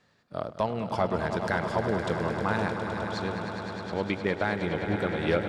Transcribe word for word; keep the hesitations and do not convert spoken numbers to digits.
ต้องคอยบริหารจัดการข้อมูลจำนวนมากซึ่งเพราะว่า Big Data นี่เราพูดกันมาเยอะ